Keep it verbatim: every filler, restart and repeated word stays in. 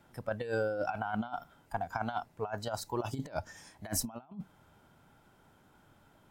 kepada anak-anak, kanak-kanak, pelajar sekolah kita. Dan semalam